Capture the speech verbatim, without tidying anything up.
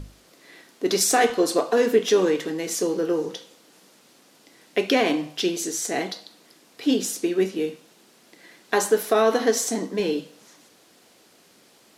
The disciples were overjoyed when they saw the Lord. Again, Jesus said, "Peace be with you. As the Father has sent me,